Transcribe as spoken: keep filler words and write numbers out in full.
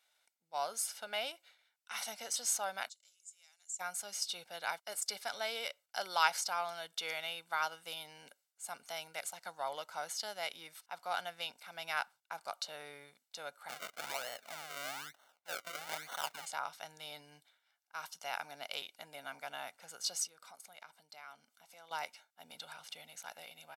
was for me. I think it's just so much easier, and it sounds so stupid. I've, it's definitely a lifestyle and a journey rather than something that's like a roller coaster that you've, I've got an event coming up, I've got to do a crap diet and then help myself, and then after that I'm going to eat, and then I'm going to, because it's just, you're constantly up and down. I feel like my mental health journey is like that anyway.